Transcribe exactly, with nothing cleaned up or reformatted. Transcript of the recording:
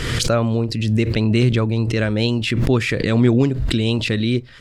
gostava muito de depender de alguém inteiramente. Poxa, é o meu único cliente ali.